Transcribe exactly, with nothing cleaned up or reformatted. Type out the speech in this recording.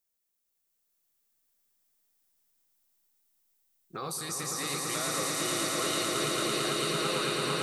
No, sí, sí, sí, claro. Y, oye, cuéntame, ¿has viajado a algún